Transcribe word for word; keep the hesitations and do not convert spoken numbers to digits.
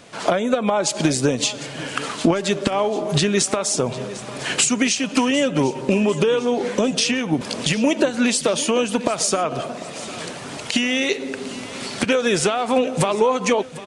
Ainda mais, presidente, o edital de licitação, substituindo um modelo antigo de muitas licitações do passado, que priorizavam valor de